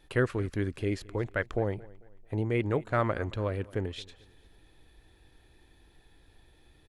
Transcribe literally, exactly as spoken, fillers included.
carefully through the case point by point, and he made no comment until I had finished.